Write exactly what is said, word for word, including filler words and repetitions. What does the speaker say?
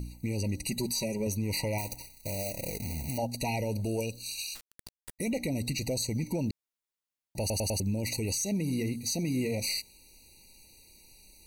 mi az, amit ki tud szervezni a saját uh, naptáradból. Érdekelne egy kicsit az, hogy mit gondolsz most, hogy a személyes, személyes